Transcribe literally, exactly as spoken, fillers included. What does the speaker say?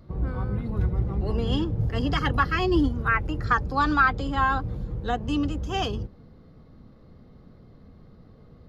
ओमे कहीं डहर बहाय नहीं माटी खातुआन माटी हा लद्दी में थे